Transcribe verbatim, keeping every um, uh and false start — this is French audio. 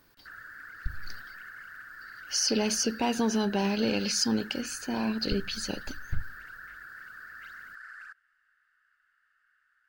Cela se passe dans un bal et elles sont les guest stars de l'épisode.